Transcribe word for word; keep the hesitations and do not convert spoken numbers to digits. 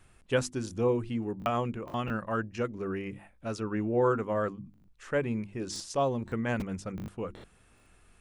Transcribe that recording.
just as though he were bound to honor our jugglery as a reward of our treading his solemn commandments underfoot.